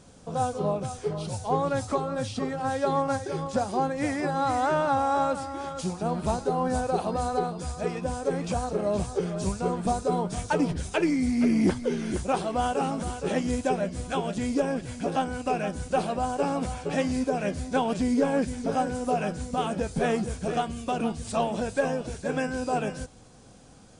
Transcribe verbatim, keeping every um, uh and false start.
شعار کل شیعیان جهان این است، جونم فدای رهبرم حیدر کرار، جونم فدا علی علی رهبرم حیدر ناجیه قلبر، رهبرم حیدر ناجیه قلبر، بعد پی غنبر صاحب منبر.